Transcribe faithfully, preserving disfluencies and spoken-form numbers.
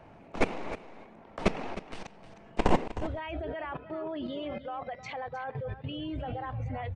तो गाइस अगर आपको ये व्लॉग अच्छा लगा तो प्लीज़ अगर आप इस